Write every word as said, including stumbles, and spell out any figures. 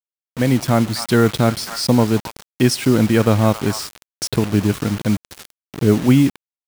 many times with stereotypes. Some of it is true and the other half is, is totally different. And uh, we